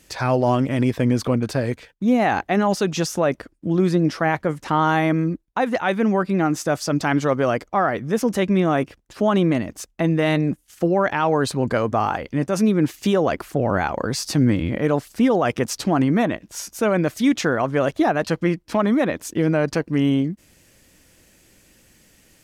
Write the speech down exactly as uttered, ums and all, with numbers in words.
how long anything is going to take. Yeah. And also just like losing track of time. I've I've been working on stuff sometimes where I'll be like, all right, this will take me like twenty minutes. And then four hours will go by. And it doesn't even feel like four hours to me. It'll feel like it's twenty minutes. So in the future, I'll be like, yeah, that took me twenty minutes, even though it took me